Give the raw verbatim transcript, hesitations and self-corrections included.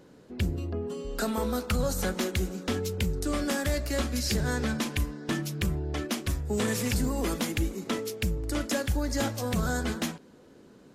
Kama makosa baby, tunarekebishana. Uwezi jua baby, tutakuja oana.